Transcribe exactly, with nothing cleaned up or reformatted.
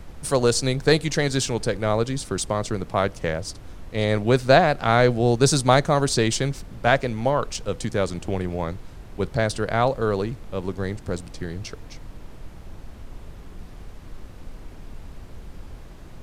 for listening. Thank you, Transitional Technologies, for sponsoring the podcast. And with that, I will. This is my conversation back in March of two thousand twenty-one with Pastor Al Early of LaGrange Presbyterian Church.